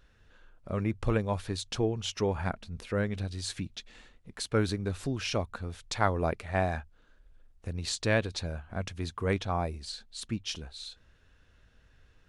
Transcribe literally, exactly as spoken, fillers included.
only pulling off his torn straw hat and throwing it at his feet, exposing the full shock of tow-like hair. Then he stared at her out of his great eyes, speechless.